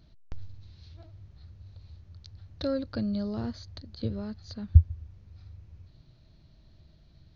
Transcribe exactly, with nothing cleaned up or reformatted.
только не last деваться